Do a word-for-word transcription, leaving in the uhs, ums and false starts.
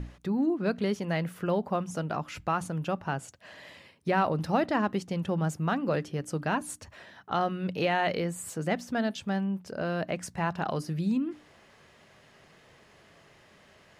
du wirklich in deinen Flow kommst und auch Spaß im Job hast. Ja, und heute habe ich den Thomas Mangold hier zu Gast. Ähm, er ist Selbstmanagement-Experte aus Wien.